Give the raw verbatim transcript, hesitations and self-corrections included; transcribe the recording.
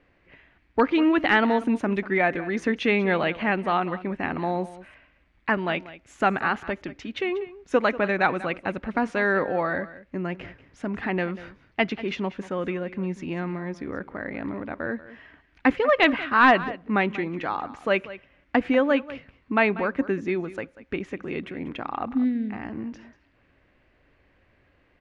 working with animals in some degree, either researching or like hands-on working with animals, and like some aspect of teaching. So like whether that was like as a professor or in like some kind of educational facility like a museum or a zoo or aquarium or whatever. I feel like I've had my dream jobs. Like I feel like my work at the zoo was like basically a dream job. Mm. And